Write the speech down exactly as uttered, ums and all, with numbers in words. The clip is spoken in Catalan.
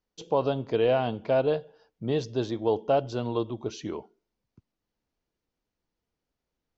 poden crear encara més desigualtats en l'educació.